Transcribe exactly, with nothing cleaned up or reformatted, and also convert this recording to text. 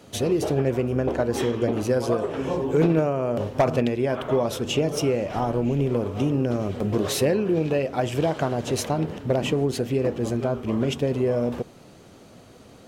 Este un eveniment care se organizează în parteneriat cu o asociație a românilor din Bruxelles, unde aș vrea ca în acest an Brașovul să fie reprezentat prin meșteri